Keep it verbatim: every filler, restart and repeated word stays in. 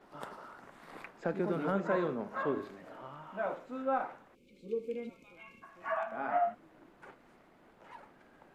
先ほどの反作用の。そうですね。だから普通はプロペラが